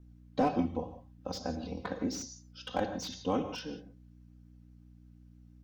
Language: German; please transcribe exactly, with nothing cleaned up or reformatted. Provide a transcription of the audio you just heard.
Darüber, was ein Lenker ist, streiten sich deutsche